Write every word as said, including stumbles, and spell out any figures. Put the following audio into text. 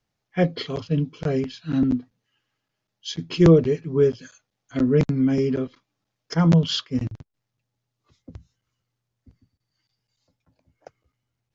headcloth in place and secured it with a ring made of camel skin.